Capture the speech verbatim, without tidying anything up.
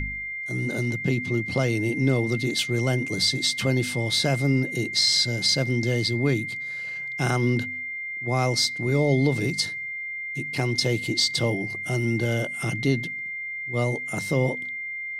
and and the people who play in it know that it's relentless. It's twenty-four seven, it's uh, seven days a week. And whilst we all love it, it can take its toll. And uh, I did, well, I thought